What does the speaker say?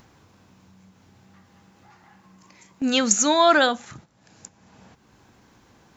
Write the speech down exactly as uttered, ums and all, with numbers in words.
невзоров